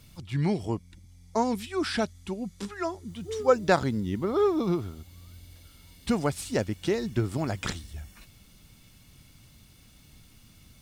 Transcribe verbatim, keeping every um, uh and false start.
du mot repos. Un vieux château plein de toiles d'araignée. Te voici avec elle devant la grille.